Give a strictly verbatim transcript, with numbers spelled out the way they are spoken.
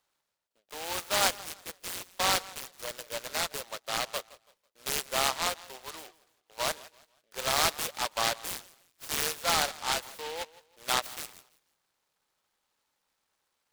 दोजा की दीपा की जनगणना के मुताबिक निगाह तुबरू वन ग्राम आबादी छह हजार आठ सौ नासी